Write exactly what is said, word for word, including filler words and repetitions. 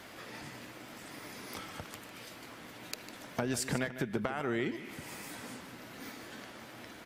I just connected the battery.